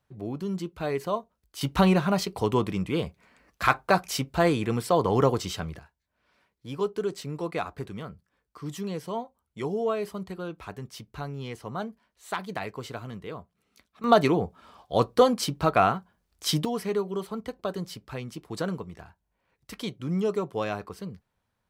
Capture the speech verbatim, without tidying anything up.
모든 지파에서 지팡이를 하나씩 거두어 드린 뒤에 각각 지파의 이름을 써 넣으라고 지시합니다. 이것들을 증거궤 앞에 두면 그 중에서 여호와의 선택을 받은 지팡이에서만 싹이 날 것이라 하는데요. 한마디로 어떤 지파가 지도 세력으로 선택받은 지파인지 보자는 겁니다. 특히 눈여겨보아야 할 것은